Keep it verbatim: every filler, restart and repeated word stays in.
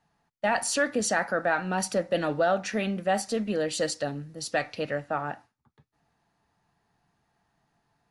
That circus acrobat must have been a well-trained vestibular system, the spectator thought.